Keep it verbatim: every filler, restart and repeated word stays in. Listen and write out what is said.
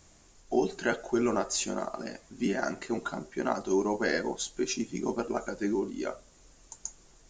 Oltre a quello nazionale, vi è anche un campionato europeo specifico per la categoria.